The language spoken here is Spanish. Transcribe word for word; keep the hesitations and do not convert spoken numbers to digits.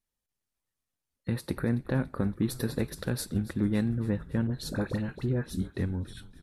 Este cuenta con pistas extras incluyendo versiones alternativas y demos.